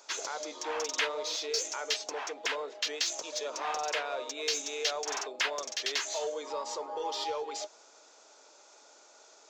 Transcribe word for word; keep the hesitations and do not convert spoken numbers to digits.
I be doing young shit, I been smoking blunts, bitch. Eat your heart out, yeah, yeah, always the one, bitch. Always on some bullshit, always